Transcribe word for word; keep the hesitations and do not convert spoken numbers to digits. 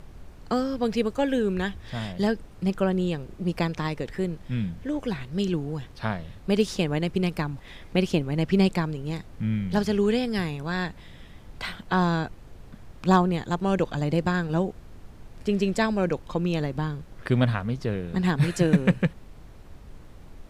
เออบางทีมันก็ลืมนะแล้วในกรณีอย่างมีการตายเกิดขึ้นลูกหลานไม่รู้อ่ะใช่ไม่ได้เขียนไว้ในพินัยกรรมไม่ได้เขียนไว้ในพินัยกรรมอย่างเงี้ยเราจะรู้ได้ยังไงว่าเราเนี่ยรับมรดกอะไรได้บ้างแล้วจริงๆเจ้ามรดกเขามีอะไรบ้างคือมันหาไม่เจอมันหาไม่เจอ